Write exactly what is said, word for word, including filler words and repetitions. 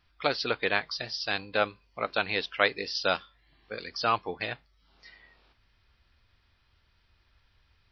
closer look at Access, and um, what I've done here is create this uh, little example here.